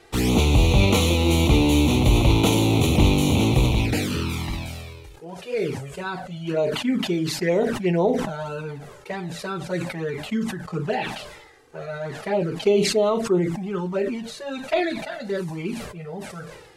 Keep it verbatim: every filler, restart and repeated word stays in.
Okay, we got the uh, Q case there, you know, uh, kind of sounds like uh, Q for Quebec. Uh, kind of a case now for, you know, but it's uh, kind of kind of that way, you know, for